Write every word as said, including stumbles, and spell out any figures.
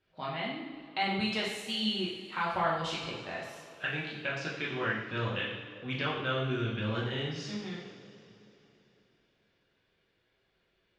woman, and we just see how far will she take this. I think that's a good word, villain. We don't know who the villain is. Mhm.